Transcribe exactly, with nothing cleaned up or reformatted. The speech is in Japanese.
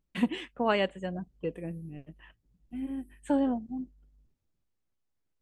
怖いやつじゃなくてって感じね。えーそうでもほん